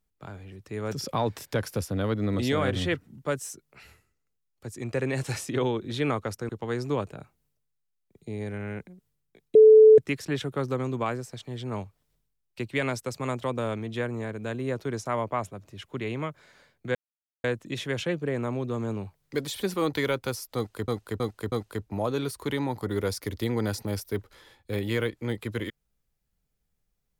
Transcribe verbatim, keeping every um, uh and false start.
Pavyzdžiui, tai va... Tas alt tekstas, nevadinamas. Jo, ir šiaip pats, pats internetas jau žino, kas tai pavaizduota. Ir tiksliai šiokios duomenų bazės aš nežinau. Kiekvienas tas, man atrodo, Midjourney ar dalyje turi savo paslaptį, iš kur jie ima, bet, bet iš viešai prieinamų duomenų. Bet iš principo tai yra tas, nu, kaip, kaip, kaip, kaip modelis kūrimo, kur yra skirtingų, nes nes taip, jie yra, nu, kaip ir